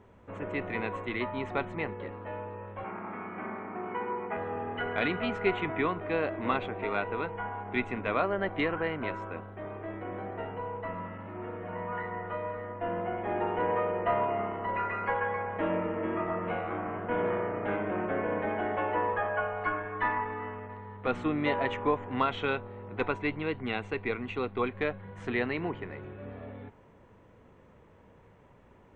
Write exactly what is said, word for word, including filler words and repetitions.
тринадцатилетней спортсменки. Олимпийская чемпионка Маша Филатова претендовала на первое место. По сумме очков Маша до последнего дня соперничала только с Леной Мухиной.